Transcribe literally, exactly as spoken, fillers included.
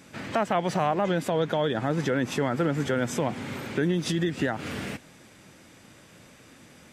大差不差，那边稍微高一点，还是九点七万，这边是九点四万，人均 G D P 啊。